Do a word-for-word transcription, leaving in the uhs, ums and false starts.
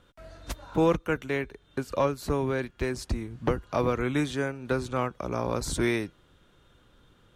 Pork cutlet is also very tasty, but our religion does not allow us to eat.